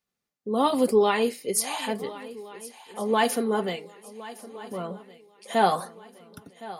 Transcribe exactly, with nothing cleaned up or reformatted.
Love with life is heaven. A life unloving, well, hell.